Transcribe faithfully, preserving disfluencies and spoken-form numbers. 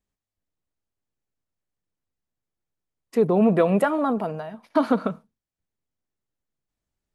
제가 너무 명작만 봤나요?